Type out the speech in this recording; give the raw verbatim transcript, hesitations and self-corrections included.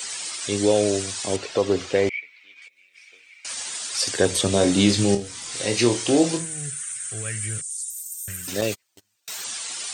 igual ao Oktoberfest. Esse tradicionalismo é de outubro ou é de... né?